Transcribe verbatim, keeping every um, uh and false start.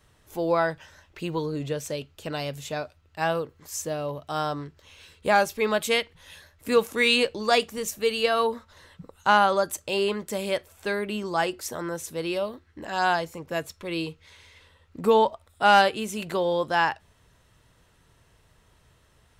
for people who just say, can I have a shout out? So, um, yeah, that's pretty much it. Feel free, like this video. Uh, let's aim to hit thirty likes on this video. Uh, I think that's pretty goal, uh, easy goal that